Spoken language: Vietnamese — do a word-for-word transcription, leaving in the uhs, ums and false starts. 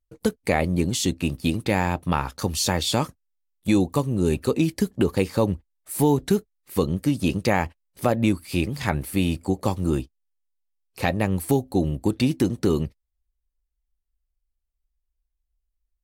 tất cả những sự kiện diễn ra mà không sai sót. Dù con người có ý thức được hay không, vô thức vẫn cứ diễn ra và điều khiển hành vi của con người. Khả năng vô cùng của trí tưởng tượng